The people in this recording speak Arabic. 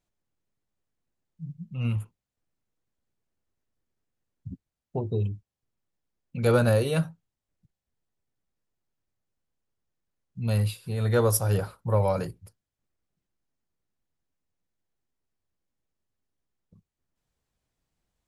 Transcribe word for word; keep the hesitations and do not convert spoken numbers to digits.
امم اوكي. إجابة نهائية. ماشي، هي الإجابة صحيحة، برافو عليك.